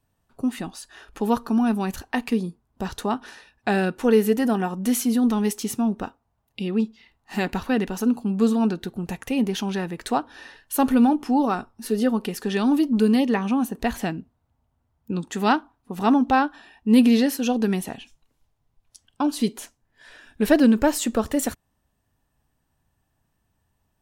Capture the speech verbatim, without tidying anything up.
confiance, pour voir comment elles vont être accueillies par toi, euh, pour les aider dans leur décision d'investissement ou pas. Et oui, euh, parfois il y a des personnes qui ont besoin de te contacter et d'échanger avec toi, simplement pour se dire « Ok, est-ce que j'ai envie de donner de l'argent à cette personne ?» Donc tu vois, faut vraiment pas négliger ce genre de message. Ensuite, le fait de ne pas supporter certains